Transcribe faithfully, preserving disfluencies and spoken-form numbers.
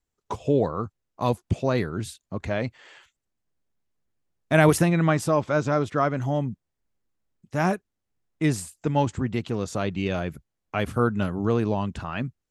core of players. Okay. And I was thinking to myself as I was driving home, that is the most ridiculous idea I've, I've heard in a really long time.